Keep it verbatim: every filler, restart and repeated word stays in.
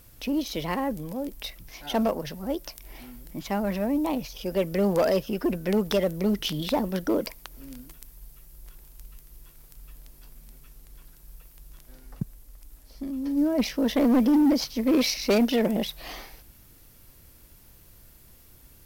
Cheese is hard and white. Oh. Some of it was white, mm-hmm. and some was very nice. If you get blue, if you could blue get a blue cheese, that was good. Mm-hmm. Mm, I suppose I went in Mister Fish, same as the rest.